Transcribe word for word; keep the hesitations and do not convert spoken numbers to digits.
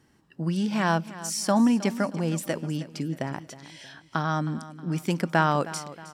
We have so many different ways that we do that. Um, we think about